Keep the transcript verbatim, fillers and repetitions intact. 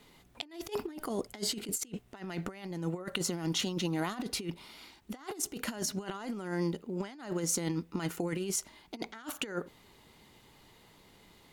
And I think, Michael, as you can see by my brand and the work is around changing your attitude, that is because what I learned when I was in my forties and after